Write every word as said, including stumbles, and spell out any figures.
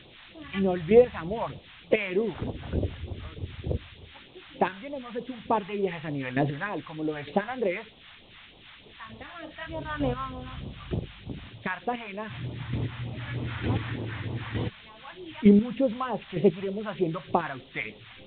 No olvides, amor, Perú. También hemos hecho un par de viajes a nivel nacional, como lo de San Andrés, Cartagena y muchos más que seguiremos haciendo para ustedes.